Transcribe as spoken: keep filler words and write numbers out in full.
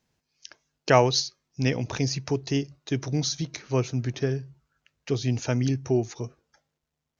Gauss naît en principauté de Brunswick-Wolfenbüttel dans une famille pauvre.